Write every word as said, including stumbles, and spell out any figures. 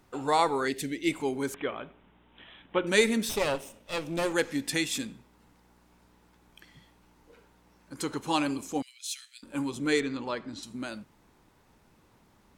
robbery to be equal with God, but made himself of no reputation, and took upon him the form of a servant, and was made in the likeness of men.